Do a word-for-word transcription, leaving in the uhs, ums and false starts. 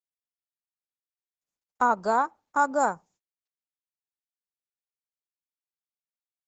Ага, ага.